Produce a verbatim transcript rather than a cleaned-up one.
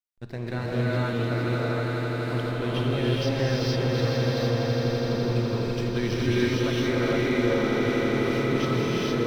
Ten grani, grani, można powiedzieć, nie jest czyli to już